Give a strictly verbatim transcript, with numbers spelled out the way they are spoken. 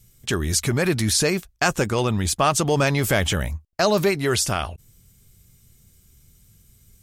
is committed to safe, ethical, and responsible manufacturing. Elevate your style